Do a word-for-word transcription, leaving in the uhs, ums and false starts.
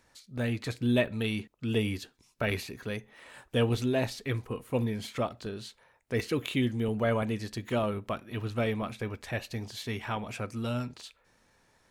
they just let me lead, basically. There was less input from the instructors. They still cued me on where I needed to go, but it was very much they were testing to see how much I'd learnt.